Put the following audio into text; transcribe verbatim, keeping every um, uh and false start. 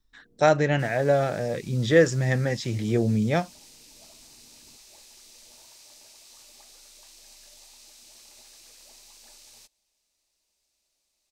قادرا على آه، إنجاز مهماته اليومية.